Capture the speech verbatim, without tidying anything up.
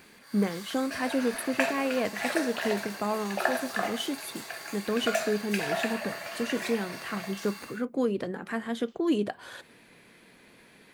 男生他就是粗枝大叶的，他就是可以被包容，做出很多事情，那都是出于他男生的本来就是这样的，他好像就不是故意的，哪怕他是故意的。